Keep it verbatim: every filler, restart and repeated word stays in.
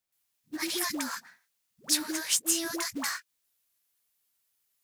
ありがとう。ちょうど必要だった。